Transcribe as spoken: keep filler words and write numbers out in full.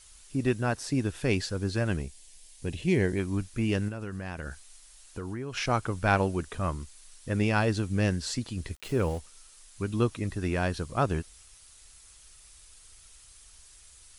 He did not see the face of his enemy, but here it would be another matter. The real shock of battle would come, and the eyes of men seeking to kill would look into the eyes of others